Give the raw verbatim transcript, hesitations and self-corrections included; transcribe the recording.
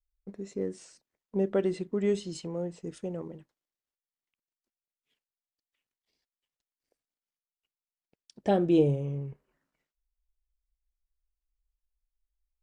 Entonces, me parece curiosísimo ese fenómeno. También,